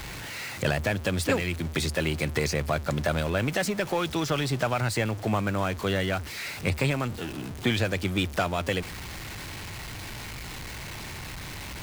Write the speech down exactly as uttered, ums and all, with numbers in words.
Ja lähdetään nyt tämmöistä nelikymppisistä liikenteeseen vaikka mitä me ollaan. Mitä siitä koituu, se oli sitä varhaisia nukkumaanmenoaikoja ja ehkä hieman tylsältäkin viittaavaa tele...